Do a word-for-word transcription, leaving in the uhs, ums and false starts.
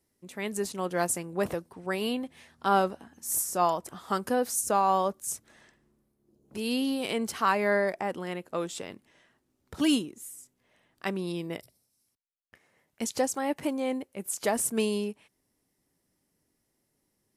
transitional dressing with a grain of salt, a hunk of salt, the entire Atlantic Ocean. Please. I mean, it's just my opinion. It's just me.